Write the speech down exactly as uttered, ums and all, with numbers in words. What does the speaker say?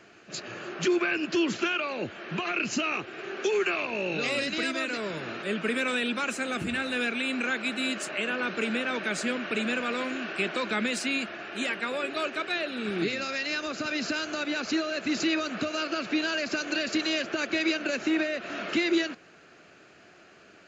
Juventus cero, Barça uno. El primero, el primero del Barça en la final de Berlín, Rakitic, era la primera ocasión, primer balón que toca Messi y acabó en gol, Capel. Y lo veníamos avisando, había sido decisivo en todas las finales Andrés Iniesta, qué bien recibe, qué bien...